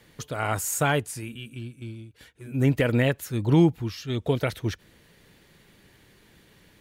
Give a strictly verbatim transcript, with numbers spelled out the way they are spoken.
Há sites e, e, e na internet, grupos contra as tuas